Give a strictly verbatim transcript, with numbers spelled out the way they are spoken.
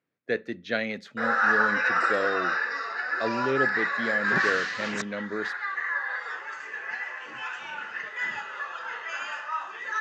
that the Giants weren't willing to go a little bit beyond the Derrick Henry numbers.